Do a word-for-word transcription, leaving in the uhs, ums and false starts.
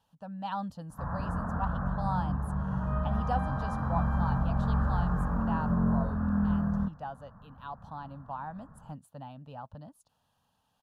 the mountains, the reasons why he climbs. And he doesn't just rock climb, he actually climbs without a rope, and he does it in alpine environments, hence the name, The Alpinist.